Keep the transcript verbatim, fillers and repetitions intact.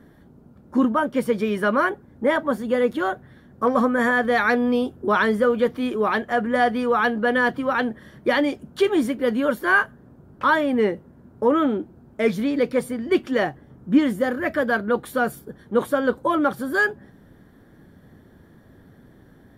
kurban keseceği zaman ne yapması gerekiyor? Allahümme hâzâ anni ve an zevceti ve an evlâdi ve an benâti ve an, yani kimi zikrediyorsa aynı onun ecriyle kesinlikle bir zerre kadar noksan, noksanlık olmaksızın